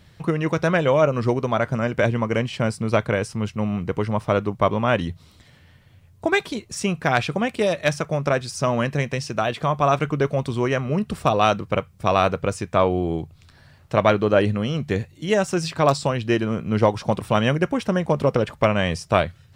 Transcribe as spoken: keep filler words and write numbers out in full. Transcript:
E o Nico até melhora. No jogo do Maracanã ele perde uma grande chance nos acréscimos num, depois de uma falha do Pablo Mari. Como é que se encaixa? Como é que é essa contradição entre a intensidade, que é uma palavra que o Deconto usou e é muito falado pra, falada para citar o trabalho do Odair no Inter, e essas escalações dele nos no jogos contra o Flamengo e depois também contra o Atlético Paranaense, Thay?